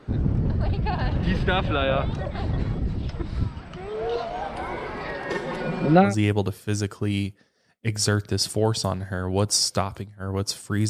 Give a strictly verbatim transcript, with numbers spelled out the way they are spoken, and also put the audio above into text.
Oh mein Gott. Die Starflyer. Was he able to physically exert this force on her? What's stopping her? What's freezing?